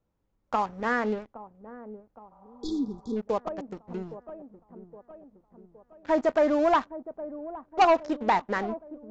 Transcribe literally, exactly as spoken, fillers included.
ก่อนหน้านี้ก่อนหน้านี้ก่อนหน้านี้ทำตัวปกติดีใครจะไปรู้ล่ะใครจะไปรู้ล่ะว่าเขาคิดแบบนั้น